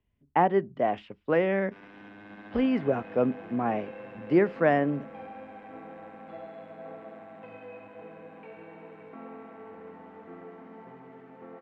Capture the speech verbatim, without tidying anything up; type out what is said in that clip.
added dash of flair. Please welcome my dear friend,